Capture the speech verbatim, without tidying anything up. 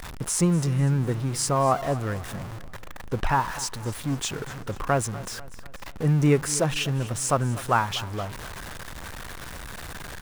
It seemed to him that he saw everything, the past, the future, the present, in the accession of a sudden flash of light.